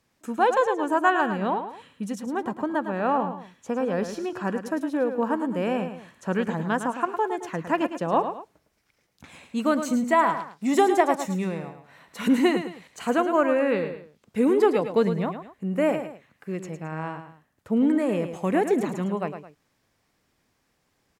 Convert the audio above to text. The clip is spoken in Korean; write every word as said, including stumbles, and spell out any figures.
두발 자전거 사달라네요? 이제 정말 다 컸나 봐요. 제가 열심히 가르쳐 주려고 하는데 저를 닮아서 한 번에 잘 타겠죠? 이건 진짜 유전자가 중요해요. 저는 자전거를 배운 적이 없거든요. 근데 그 제가 동네에 버려진 자전거가